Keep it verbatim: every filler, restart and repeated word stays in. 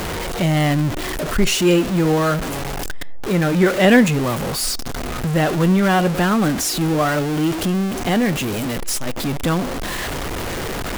and appreciate your, you know, your energy levels. That when you're out of balance, you are leaking energy, and it's like you don't,